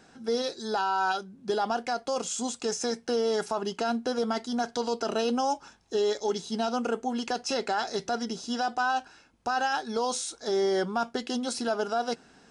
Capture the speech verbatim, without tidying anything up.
de la, de la marca Torsus, que es este fabricante de máquinas todoterreno eh, originado en República Checa. Está dirigida pa, para los eh, más pequeños y la verdad es